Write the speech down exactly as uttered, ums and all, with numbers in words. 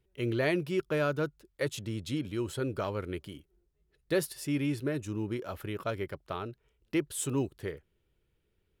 England کی قیادت H D G Leveson Gower نے کی۔ ٹیسٹ سیریز میں جنوبی افریقہ کے کپتان ٹِپ سنوک تھے۔